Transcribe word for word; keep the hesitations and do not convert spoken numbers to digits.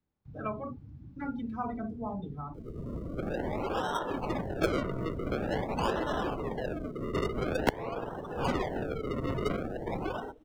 แต่เราก็นั่งกินข้าวด้วยกันทุกวันนี่ครับ